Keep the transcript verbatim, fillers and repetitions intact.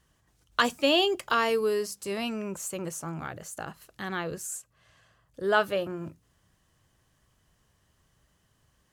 I think I was doing singer-songwriter stuff and I was loving